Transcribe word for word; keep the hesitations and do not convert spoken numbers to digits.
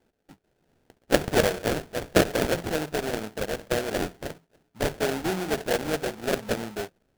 Recentemente, recentemente, dopo un lungo periodo di abbandono,